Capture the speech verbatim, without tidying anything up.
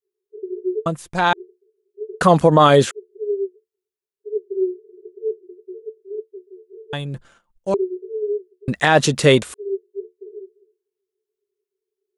Months past. Compromise. Or agitate.